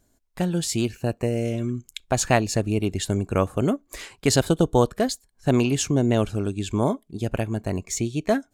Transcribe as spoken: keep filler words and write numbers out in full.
Καλώς ήρθατε. Πασχάλης Αυγερίδης στο μικρόφωνο και σε αυτό το podcast θα μιλήσουμε με ορθολογισμό για πράγματα ανεξήγητα,